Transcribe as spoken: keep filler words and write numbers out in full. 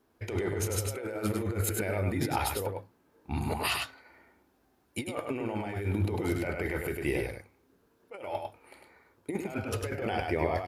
detto che questa storia della svalutazione era un disastro, ma io non ho mai venduto così tante caffettiere, però intanto aspetta un attimo, va.